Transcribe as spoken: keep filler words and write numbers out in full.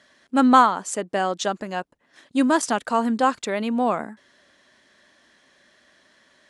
"Mamma," said Belle, jumping up, "you must not call him doctor any more."